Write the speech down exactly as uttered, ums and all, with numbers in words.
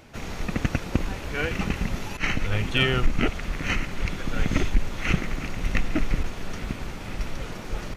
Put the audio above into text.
Okay. Thank you.